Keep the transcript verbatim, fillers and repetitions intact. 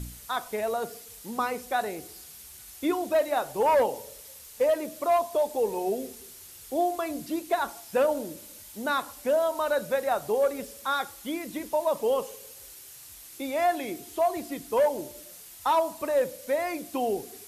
aquelas mais carentes. E o vereador, ele protocolou uma indicação na Câmara de Vereadores aqui de Paulo Afonso. E ele solicitou ao prefeito